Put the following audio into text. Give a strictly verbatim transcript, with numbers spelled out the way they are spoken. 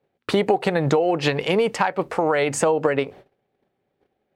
people can indulge in any type of parade celebrating